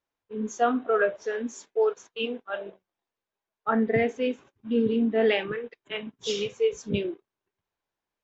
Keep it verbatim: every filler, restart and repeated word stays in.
In some productions, foreskin un- undresses during the lament and finishes nude.